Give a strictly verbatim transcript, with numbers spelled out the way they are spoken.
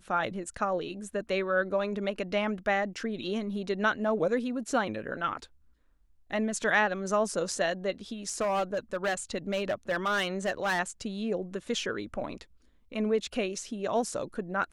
notified his colleagues that they were going to make a damned bad treaty, and he did not know whether he would sign it or not. And Mister Adams also said that he saw that the rest had made up their minds at last to yield the fishery point, in which case he also could not